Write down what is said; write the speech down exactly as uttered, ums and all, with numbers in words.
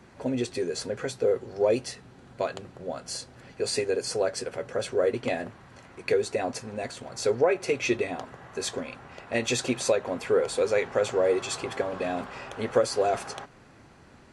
Let me just do this. Let me press the right button once. You'll see that it selects it. If I press right again, it goes down to the next one. So right takes you down the screen, and it just keeps cycling through. So as I press right, it just keeps going down, and you press left,